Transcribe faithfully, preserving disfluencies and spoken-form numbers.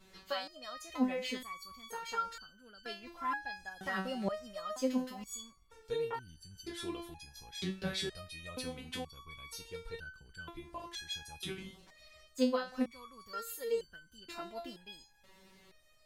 反疫苗接种人士在昨天早上闯入了位于 Cranbourne 的大规模疫苗接种中心。北领地已经结束了封禁措施，但是当局要求民众在未来七天佩戴口罩并保持社交距离。尽管昆州录得四例本地传播病例。